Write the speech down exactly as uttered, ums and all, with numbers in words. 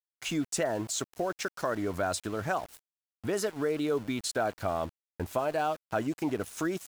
Q ten supports your cardiovascular health. Visit radio beats dot com and find out how you can get a free